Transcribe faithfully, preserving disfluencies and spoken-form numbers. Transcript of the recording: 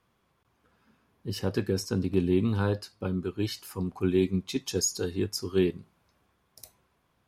Ich hatte gestern die Gelegenheit, beim Bericht vom Kollegen Chichester hier zu reden.